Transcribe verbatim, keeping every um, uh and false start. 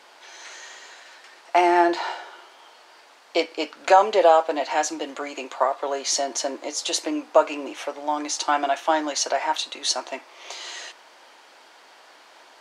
And it, it gummed it up, and it hasn't been breathing properly since, and it's just been bugging me for the longest time, and I finally said I have to do something.